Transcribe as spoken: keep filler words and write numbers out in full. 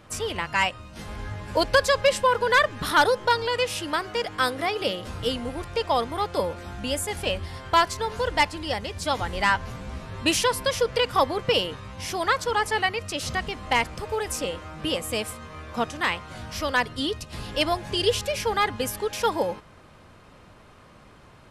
এলাকায়। উত্তর চব্বিশ পরগনার ভারত বাংলাদেশ সীমান্তের আংরাইলে এই মুহূর্তে কর্মরত বিএসএফ এর পাঁচ নম্বর ব্যাটালিয়নের জওয়ানেরা। বিশ্বস্ত সূত্রে খবর পেয়ে সোনা চোরাচালানের চেষ্টাকে ব্যর্থ করেছে বিএসএফ। ঘটনায় সোনার ইট এবং তিরিশটি সোনার বিস্কুট সহ